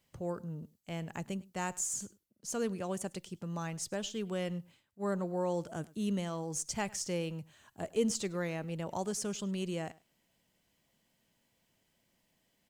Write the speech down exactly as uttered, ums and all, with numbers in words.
important. And I think that's something we always have to keep in mind, especially when we're in a world of emails, texting, uh, Instagram, you know, all the social media.